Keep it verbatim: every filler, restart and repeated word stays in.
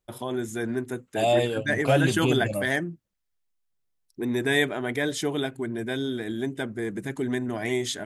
خالص، زي ان انت ت- تبقى ايوه ده يبقى ده مكلف شغلك، جدا اصلا. فاهم؟ وان ده يبقى مجال شغلك، وان ده ال- اللي انت ب- بتاكل منه عيش